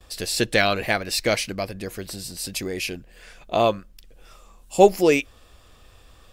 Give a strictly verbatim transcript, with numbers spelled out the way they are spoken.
to sit down and have a discussion about the differences in the situation. Um, hopefully,